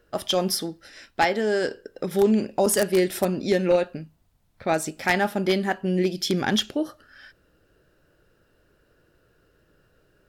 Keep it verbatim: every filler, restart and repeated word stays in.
auf Jon zu. Beide wurden auserwählt von ihren Leuten, quasi. Keiner von denen hat einen legitimen Anspruch.